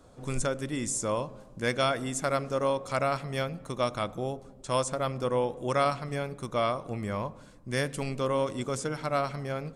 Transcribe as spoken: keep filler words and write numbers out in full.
군사들이 있어 내가 이 사람더러 가라 하면 그가 가고 저 사람더러 오라 하면 그가 오며 내 종더러 이것을 하라 하면